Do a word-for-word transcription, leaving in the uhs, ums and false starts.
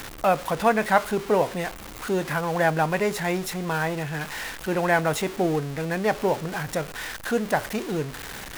เออขอโทษนะครับคือปลวกเนี่ยคือทางโรงแรมเราไม่ได้ใช้ใช้ไม้นะฮะคือโรงแรมเราใช้ปูนดังนั้นเนี่ยปลวกมันอาจจะขึ้นจากที่อื่น